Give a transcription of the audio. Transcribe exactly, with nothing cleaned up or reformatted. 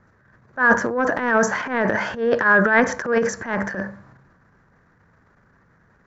But what else had he a right to expect?